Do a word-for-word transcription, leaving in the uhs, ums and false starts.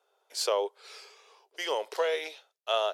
So we gonna pray uh,